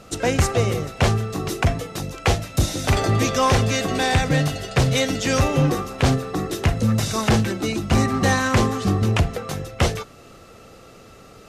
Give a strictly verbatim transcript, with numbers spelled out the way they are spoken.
Space bed. We gonna get married in June. Gonna be getting down.